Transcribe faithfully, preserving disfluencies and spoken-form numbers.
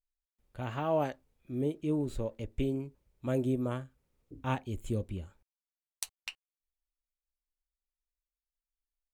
Kahawa mi iuso e piny mangima a Ethiopia.